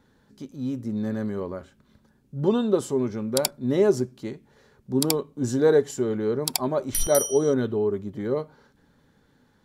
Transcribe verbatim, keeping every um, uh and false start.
ki iyi dinlenemiyorlar. Bunun da sonucunda ne yazık ki, bunu üzülerek söylüyorum ama işler o yöne doğru gidiyor.